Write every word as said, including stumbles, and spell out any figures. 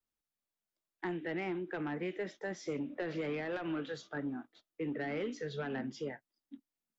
Entenem que Madrid està sent deslleial amb molts espanyols, entre ells els valencians.